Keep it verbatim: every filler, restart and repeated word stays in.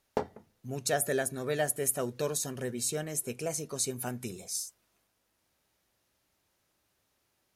Muchas de las novelas de este autor son revisiones de clásicos infantiles.